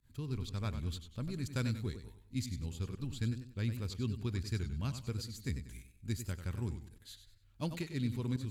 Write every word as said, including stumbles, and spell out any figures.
Todos los salarios también están en juego, y si no se reducen, la inflación puede ser más persistente, destaca Reuters. Aunque el informe